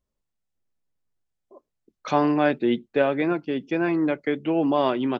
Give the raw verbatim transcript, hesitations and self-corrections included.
考えていってあげなきゃいけないんだけど、まあ、今